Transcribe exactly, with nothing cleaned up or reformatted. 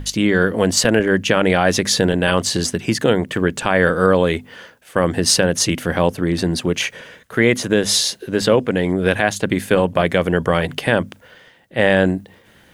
This year, when Senator Johnny Isakson announces that he's going to retire early from his Senate seat for health reasons, which creates this this opening that has to be filled by Governor Brian Kemp. And